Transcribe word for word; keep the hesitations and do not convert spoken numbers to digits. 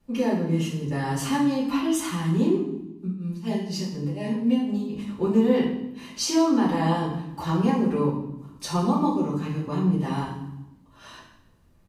함께하고 계십니다. 삼이팔사 님 음, 사연 주셨는데요. 현면이 오늘 시엄마랑 광양으로 전어 먹으러 가려고 합니다.